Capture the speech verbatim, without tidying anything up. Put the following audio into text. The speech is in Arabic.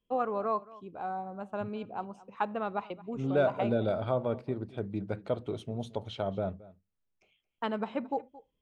دور وراك يبقى مثلا يبقى مس- حد ما بحبوش ولا لا لا حاجة. لا، هذا كثير بتحبيه، تذكرته اسمه مصطفى شعبان. انا بحبه.